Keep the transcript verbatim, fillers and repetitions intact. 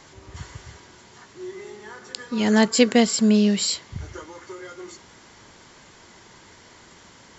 я на тебя смеюсь